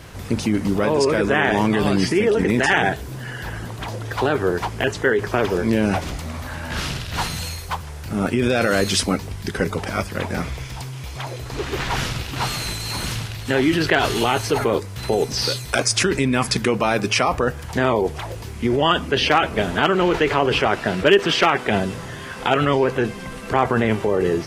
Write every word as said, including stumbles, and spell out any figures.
I think you, you ride oh, this guy a little that. longer oh, than you see, think look you need at that. to. Clever. That's very clever. Yeah. Uh, either that or I just went the critical path right now. No, you just got lots of bo- bolts. That's true. Enough to go buy the chopper. No. You want the shotgun. I don't know what they call the shotgun, but it's a shotgun. I don't know what the proper name for it is.